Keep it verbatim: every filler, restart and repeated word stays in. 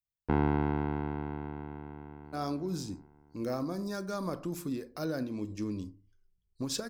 Nanguzi ng'amannya g'amatuufu ye Alan Mujuni. Musajja